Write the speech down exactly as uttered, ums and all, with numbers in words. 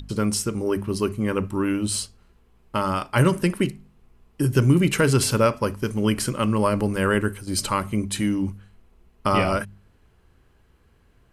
Coincidence that Malik was looking at a bruise. Uh, I don't think we... The movie tries to set up like that Malik's an unreliable narrator because he's talking to... Uh, yeah.